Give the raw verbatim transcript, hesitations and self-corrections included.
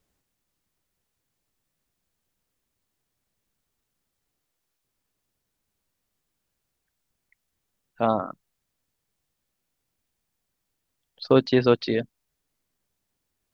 हाँ, सोचिए सोचिए।